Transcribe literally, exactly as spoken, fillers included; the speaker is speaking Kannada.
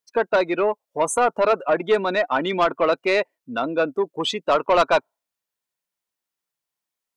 ಅಚ್ಚುಕಟ್ಟಾಗಿರೋ ಹೊಸ ಥರದ್ ಅಡ್ಗೆ ಮನೆ ಅಣಿ ಮಾಡ್ಕೊಳಕ್ಕೆ ನಂಗಂತೂ ಖುಷಿ ತಡ್ಕೊಳಕ್